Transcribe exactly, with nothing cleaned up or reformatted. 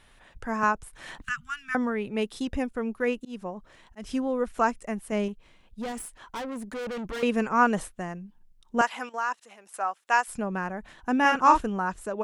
Perhaps that one memory may keep him from great evil, and he will reflect and say, "Yes, I was good and brave and honest then." Let him laugh to himself, that's no matter. A man often laughs at what